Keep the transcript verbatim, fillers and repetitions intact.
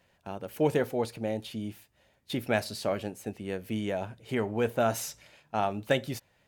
uh, the fourth Air Force Command Chief, Chief Master Sergeant Cynthia Villa, here with us. Um, thank you.